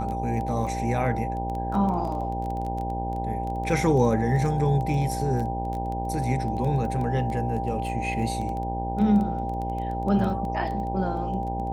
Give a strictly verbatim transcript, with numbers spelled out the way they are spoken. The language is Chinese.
可能会到十一二点。哦，对，这是我人生中第一次自己主动的这么认真的要去学习。嗯，我能感，我能